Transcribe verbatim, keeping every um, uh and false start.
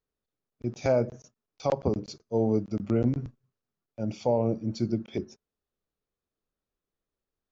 It had toppled over the brim and fallen into the pit.